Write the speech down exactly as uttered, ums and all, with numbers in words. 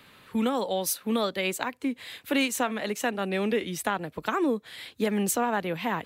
hundrede års, hundrede dages-agtig, fordi som Alexander nævnte i starten af programmet, jamen så var det jo her